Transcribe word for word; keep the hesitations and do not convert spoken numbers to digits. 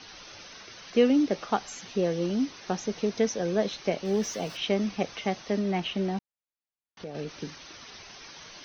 During the court's hearing, prosecutors alleged that Wu's actions had threatened national security.